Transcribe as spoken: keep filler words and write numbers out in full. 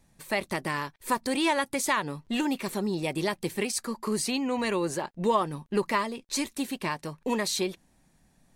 Offerta da Fattoria Latte Sano, l'unica famiglia di latte fresco così numerosa. Buono, locale, certificato. Una scelta